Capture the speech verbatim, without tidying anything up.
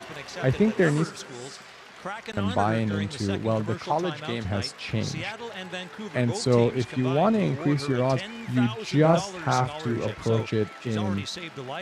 I think there needs and buying into, well, the college game has changed. And so if you want to increase your odds, you just have to approach it in